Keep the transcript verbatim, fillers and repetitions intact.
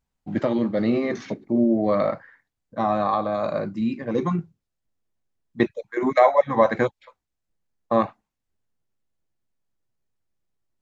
بتاخدوا البانيه تحطوه آه، على دقيق غالبا. بتتبلوه الاول وبعد كده. اه.